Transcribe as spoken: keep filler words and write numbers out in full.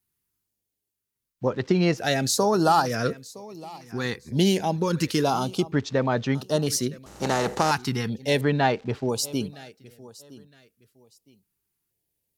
But the thing is, I am so loyal, where me and Bounty Killer and Keep Rich them I drink Hennessy, and I party them every night before Sting.